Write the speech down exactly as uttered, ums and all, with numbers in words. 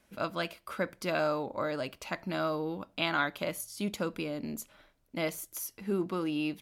of like crypto or like techno anarchists, utopianists who believed